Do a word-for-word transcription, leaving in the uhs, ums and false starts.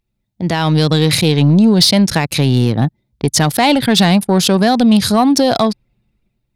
En daarom wil de regering nieuwe centra creëren. Dit zou veiliger zijn voor zowel de migranten als